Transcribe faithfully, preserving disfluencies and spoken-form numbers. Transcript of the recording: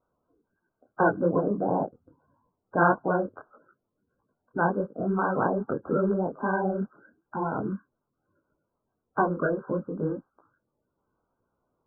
of the way that God works, not just in my life, but through me at times. Um, I'm grateful to just